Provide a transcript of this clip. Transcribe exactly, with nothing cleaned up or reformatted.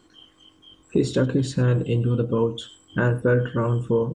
He stuck his hand into the pouch and felt round for